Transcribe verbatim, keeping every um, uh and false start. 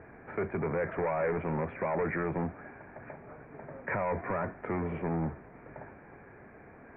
fitted of ex-wives and astrologers and chiropractors and